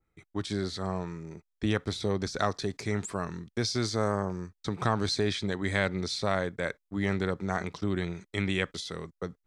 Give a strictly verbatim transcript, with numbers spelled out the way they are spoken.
which is um the episode this outtake came from. This is um some conversation that we had on the side that we ended up not including in the episode, but